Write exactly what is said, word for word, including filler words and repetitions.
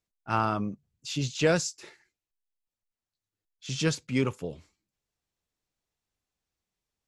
Um, she's just, she's just beautiful.